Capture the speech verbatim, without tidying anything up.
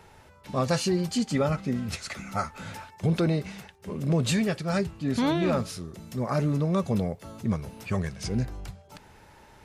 まあ、私いちいち言わなくていいですから本当にもう自由にやってくださいっていうそのニュアンスのあるのがこの今の表現ですよね。